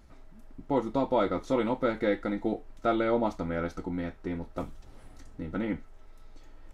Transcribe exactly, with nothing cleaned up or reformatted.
poistutaan paikalta. Se oli nopea keikka niin kuin tälleen omasta mielestä kun miettii, mutta niinpä niin.